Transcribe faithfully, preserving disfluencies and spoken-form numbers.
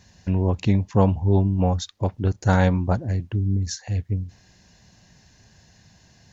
and working from home most of the time, but I do miss having